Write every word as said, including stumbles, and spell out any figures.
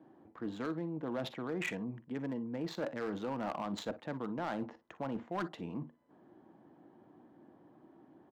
Preserving the Restoration, given in Mesa, Arizona on September ninth, twenty fourteen.